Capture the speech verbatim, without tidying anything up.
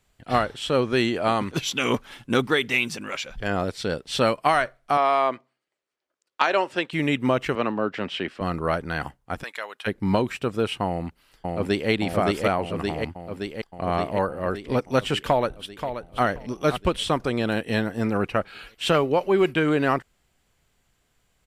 All right, so the um, there's no no Great Danes in Russia. Yeah, that's it. So, all right, um, I don't think you need much of an emergency fund right now. I think I would take most of this home, home of the eighty-five thousand of the home, of the uh, or or let, let's just call it call it. All right, let's put something in a, in in the retire. So, what we would do in